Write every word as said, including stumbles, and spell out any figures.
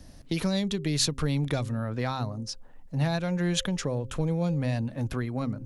He claimed to be supreme governor of the islands and had under his control twenty-one men and three women.